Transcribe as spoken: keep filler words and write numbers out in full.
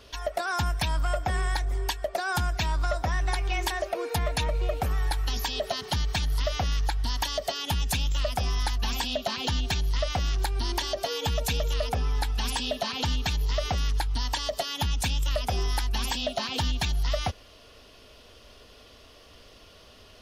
Tô cavalgada, tô cavalgada que essas putas daqui vai ser papapá, papapá na tcheca dela. Vai ser vai, papapá na tcheca dela. Vai ser vai, papapá na tcheca dela. Vai ser vai.